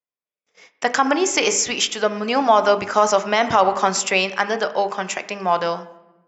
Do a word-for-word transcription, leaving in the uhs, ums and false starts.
The company said it switched to the new model because of manpower constraint under the old contracting model.